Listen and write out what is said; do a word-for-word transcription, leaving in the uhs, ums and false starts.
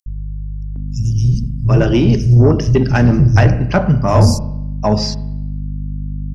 Valerie wohnt in einem alten Plattenbau aus